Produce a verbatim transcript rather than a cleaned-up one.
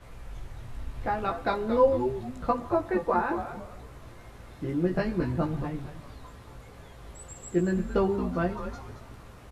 Càng đọc càng ngu, không có kết quả. Chị mới thấy mình không hay. Cho nên tu phải